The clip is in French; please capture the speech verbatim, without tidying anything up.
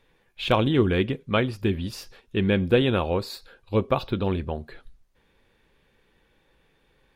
Charlie Oleg, Miles Davis et même Diana Ross repartent dans les banques.